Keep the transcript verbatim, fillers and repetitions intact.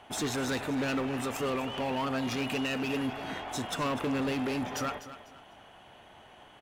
As they come down towards the furlong pole line, Van Zieken now beginning to tie up in the lead, being trapped.